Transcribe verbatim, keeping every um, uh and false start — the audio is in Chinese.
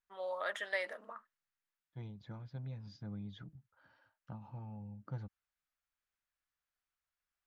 模之类的吗？对，主要是面试为主，然后各种